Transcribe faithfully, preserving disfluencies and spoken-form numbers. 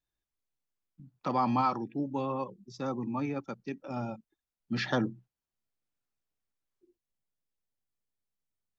طبعا مع الرطوبة بسبب المية فبتبقى مش حلو.